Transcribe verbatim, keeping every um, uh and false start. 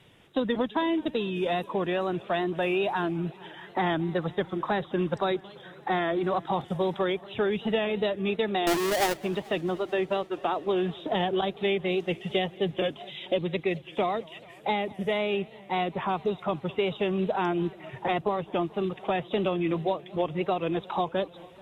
So they were trying to be uh, cordial and friendly, and um, there was different questions about, uh, you know, a possible breakthrough today that neither men uh, seemed to signal that they felt that that was uh, likely. They, they suggested that it was a good start uh, today uh, to have those conversations, and uh, Boris Johnson was questioned on, you know, what, what has he got in his pocket